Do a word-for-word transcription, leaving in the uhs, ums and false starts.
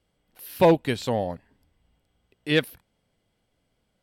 focus on. If